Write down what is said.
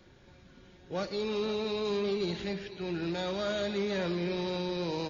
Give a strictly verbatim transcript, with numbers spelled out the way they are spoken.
وإني خفت الموالي من